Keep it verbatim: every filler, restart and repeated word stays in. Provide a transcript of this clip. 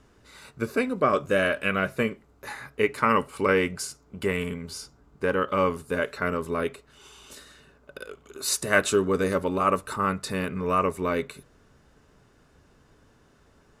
The thing about that, and I think it kind of plagues games that are of that kind of like uh, stature where they have a lot of content and a lot of like